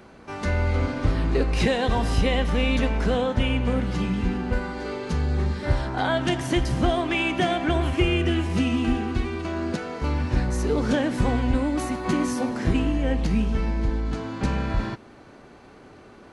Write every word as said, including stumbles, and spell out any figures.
Le cœur en fièvre et le corps démoli, avec cette formidable envie de vie. Ce rêve en nous, c'était son cri à lui.